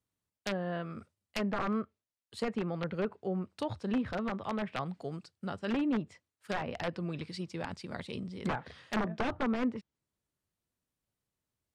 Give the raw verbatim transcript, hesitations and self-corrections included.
Um, en dan zet hij hem onder druk om toch te liegen, want anders dan komt Nathalie niet vrij uit de moeilijke situatie waar ze in zit. Ja. En op dat moment is